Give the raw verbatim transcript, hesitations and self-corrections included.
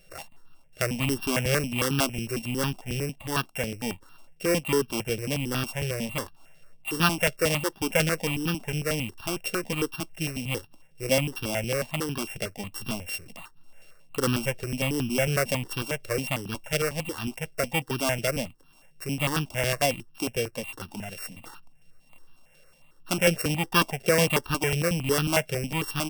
단분이 지원해온 미얀마 민주진영 국민통합정부 제 조 노대리는 이날 성명에서 중앙작전에서 보전하고 있는 군정이 탈출구를 찾기 위해 이런 제안을 하는 것이라고 주장했습니다. 그러면서 군정이 미얀마 정치에서 더 이상 역할을 하지 않겠다고 보도한다면 진정한 대화가 있게 될 것이라고 말했습니다. 한편 중국과 국경을 접하고 있는 미얀마 동부 산